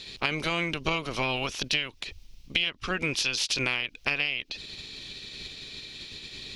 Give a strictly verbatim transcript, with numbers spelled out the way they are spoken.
I'm going to Bougival with the Duke. Be at Prudence's tonight at eight.